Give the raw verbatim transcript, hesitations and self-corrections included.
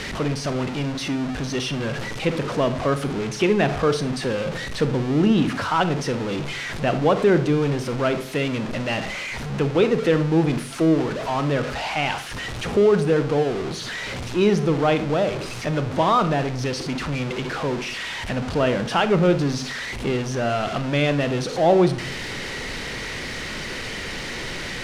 putting someone into position to hit the club perfectly. It's getting that person to, to believe cognitively that what they're doing is the right thing, and, and that the way that they're moving forward on their path towards their goals is the right way, and the bond that exists between a coach and a player. And Tiger Woods is, is uh, a man that is always